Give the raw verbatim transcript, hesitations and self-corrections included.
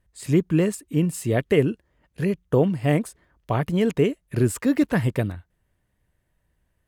"Sleepless ᱤᱱ Seattle" ᱨᱮ ᱴᱚᱢ ᱦᱮᱝᱠᱚᱥ ᱯᱟᱴᱷ ᱧᱮᱞᱛᱮ ᱨᱟᱹᱥᱠᱟᱹ ᱜᱮ ᱛᱟᱦᱮᱸ ᱠᱟᱱᱟ ᱾